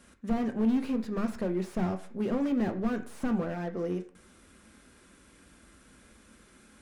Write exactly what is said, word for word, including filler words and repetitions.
Then, when you came to Moscow yourself, we only met once somewhere, I believe.